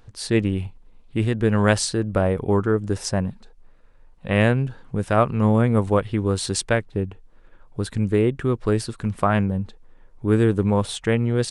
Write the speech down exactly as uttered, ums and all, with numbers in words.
city, he had been arrested by order of the Senate, and, without knowing of what he was suspected, was conveyed to a place of confinement, whither the most strenuous